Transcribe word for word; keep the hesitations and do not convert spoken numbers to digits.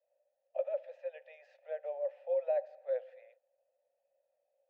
Other facilities spread over four lakh square feet